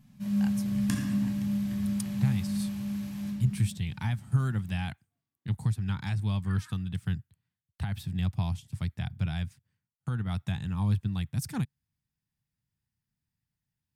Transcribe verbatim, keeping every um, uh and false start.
That's what nice. Interesting. I've heard of that. Of course, I'm not as well versed on the different types of nail polish and stuff like that, but I've heard about that and always been like, that's kind of